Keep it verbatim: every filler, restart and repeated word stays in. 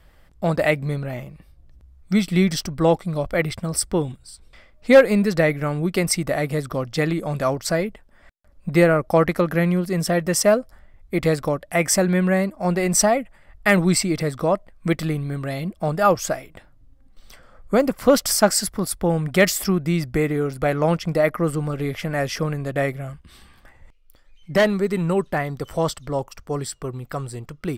on the egg membrane, which leads to blocking of additional sperms. Here in this diagram we can see the egg has got jelly on the outside. There are cortical granules inside the cell. It has got egg cell membrane on the inside, and we see it has got vitelline membrane on the outside. When the first successful sperm gets through these barriers by launching the acrosomal reaction as shown in the diagram, then within no time the first blocked polyspermy comes into play.